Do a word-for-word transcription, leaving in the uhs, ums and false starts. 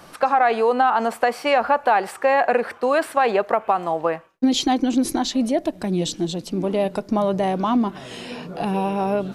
района Анастасия Гатальская рыхтуе свои пропановы. Начинать нужно с наших деток, конечно же, тем более как молодая мама.